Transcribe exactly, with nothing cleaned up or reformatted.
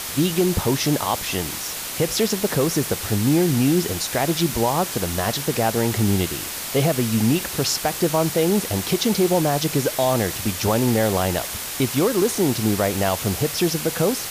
Vegan potion options. Hipsters of the Coast is the premier news and strategy blog for the Magic the Gathering community. They have a unique perspective on things, and Kitchen Table Magic is honored to be joining their lineup. If you're listening to me right now from Hipsters of the Coast,